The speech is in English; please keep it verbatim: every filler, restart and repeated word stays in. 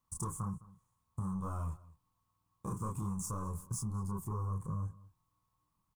it's different, and uh, like Ian said, sometimes I feel like uh,